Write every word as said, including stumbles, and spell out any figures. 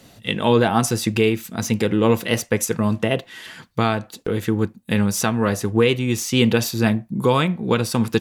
in all the answers you gave, I think a lot of aspects around that. But if you would, you know, summarize it, where do you see industrial design going? What are some of the